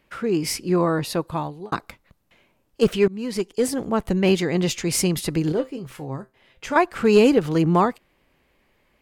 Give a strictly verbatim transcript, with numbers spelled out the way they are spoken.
increase your so-called luck. If your music isn't what the major industry seems to be looking for, try creatively marketing